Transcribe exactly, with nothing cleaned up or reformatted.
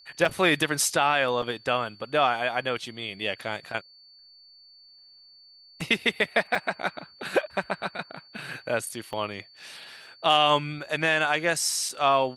Definitely a different style of it done, but no, I, I know what you mean. Yeah, kind kind. Yeah. That's too funny. Um, and then I guess uh,